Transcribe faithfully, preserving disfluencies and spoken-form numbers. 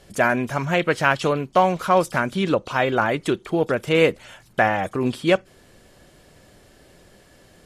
จันทำให้ประชาชนต้องเข้าสถานที่หลบภัยหลายจุดทั่วประเทศแต่กรุงเคียฟ